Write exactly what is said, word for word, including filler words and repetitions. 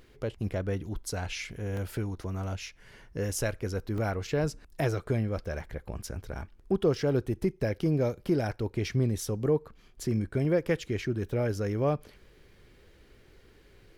inkább egy utcás, főútvonalas szerkezetű város ez. Ez a könyv a terekre koncentrál. Utolsó előtti titel Kinga Kilátók és miniszobrok című könyve, Kecskés Judit rajzaival.